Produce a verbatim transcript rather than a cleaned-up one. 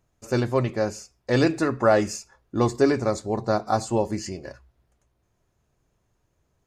telefónicas, el Enterprise los teletransporta a su oficina.